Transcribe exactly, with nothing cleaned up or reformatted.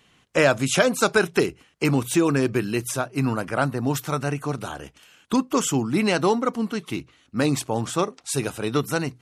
È a Vicenza per te, emozione e bellezza in una grande mostra da ricordare. Tutto su lineadombra punto it. Main sponsor Segafredo Zanetti.